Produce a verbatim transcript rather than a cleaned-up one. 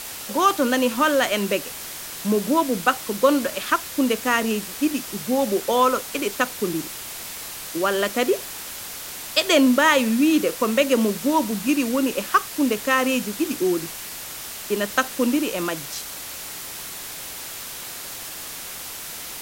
goto nani holla en bege mo goobu bakko gondo e hakkunde kaareji ɗiɗi goobu oolo ede takkondiri walla kadi eden mbaawi wiide ko bege mo goobu giri woni e hakkunde kaareji ɗiɗi ooli ina takkondiri e majji